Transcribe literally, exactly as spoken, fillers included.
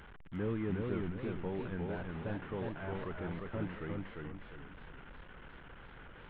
millions of people in that Central African country